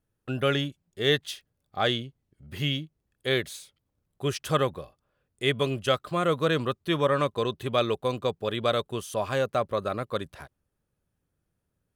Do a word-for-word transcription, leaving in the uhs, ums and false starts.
ମଣ୍ଡଳୀ H. I. V. AIDS, କୁଷ୍ଠରୋଗ ଏବଂ ଯକ୍ଷ୍ମା ରୋଗରେ ମୃତ୍ୟୁବରଣ କରୁଥିବା ଲୋକଙ୍କ ପରିବାରକୁ ସହାୟତା ପ୍ରଦାନ କରିଥାଏ ।